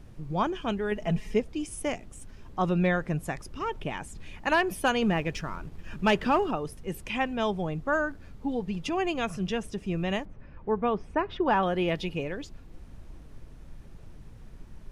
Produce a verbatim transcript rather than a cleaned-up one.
one hundred fifty-six of American Sex Podcast, and I'm Sunny Megatron. My co-host is Ken Melvoin Berg, who will be joining us in just a few minutes. We're both sexuality educators,